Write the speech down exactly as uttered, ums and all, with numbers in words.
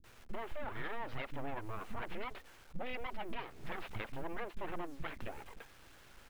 Beforehand, after we were more fortunate, we met again just after the monster had evacuated.